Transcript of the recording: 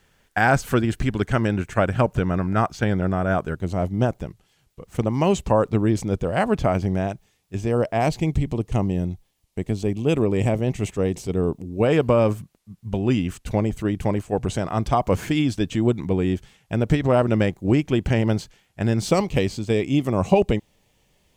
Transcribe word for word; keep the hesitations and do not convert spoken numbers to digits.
ask for these people to come in to try to help them. And I'm not saying they're not out there because I've met them. But for the most part, the reason that they're advertising that is they're asking people to come in because they literally have interest rates that are way above belief, twenty-three, twenty-four percent, on top of fees that you wouldn't believe. And the people are having to make weekly payments. And in some cases, they even are hoping